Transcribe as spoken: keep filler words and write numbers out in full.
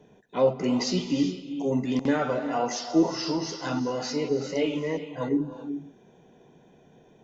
Al principi combinava els cursos amb la seva feina a un club.